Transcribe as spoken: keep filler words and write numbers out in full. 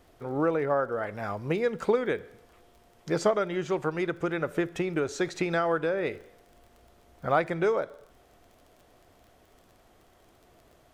really hard right now, me included. It's not unusual for me to put in a fifteen to a sixteen hour day, and I can do it.